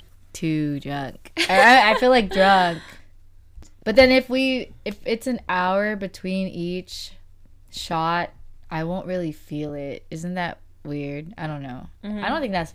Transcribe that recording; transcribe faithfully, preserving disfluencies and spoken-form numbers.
Too drunk. I, I feel like drunk. But then if we if it's an hour between each shot, I won't really feel it. Isn't that weird? I don't know. Mm-hmm. I don't think that's